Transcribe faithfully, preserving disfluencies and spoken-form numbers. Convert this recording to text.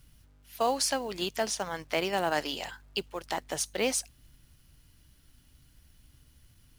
Fou sebollit al cementeri de l'abadia i portat després